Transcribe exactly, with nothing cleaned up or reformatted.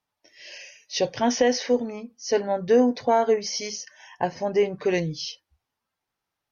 Sur Princesse Fourmi, seulement deux ou trois réussissent à fonder une colonie.